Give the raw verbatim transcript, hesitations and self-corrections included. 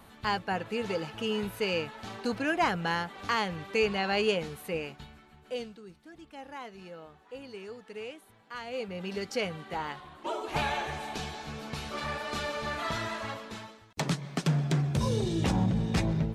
A partir de las quince, tu programa Antena Bahiense. En tu histórica radio, L U tres A M mil ochenta.